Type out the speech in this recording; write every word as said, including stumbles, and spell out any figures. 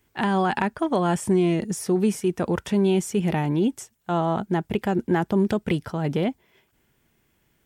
Ale ako vlastne súvisí to určenie si hraníc, napríklad na tomto príklade?